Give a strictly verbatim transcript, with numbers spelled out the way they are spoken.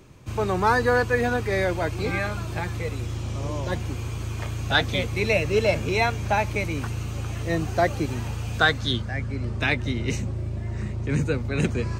Pues nomás yo le estoy diciendo que aquí. Hiam Takeri. Oh. Taki. Taki. Dile, dile. Hiam Takeri. En Takeri. Taki. Takeri. Taki. ¿Quién está? Espérate.